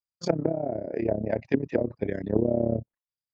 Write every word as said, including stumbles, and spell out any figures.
مثلًا بقى يعني activity أكتر يعني هو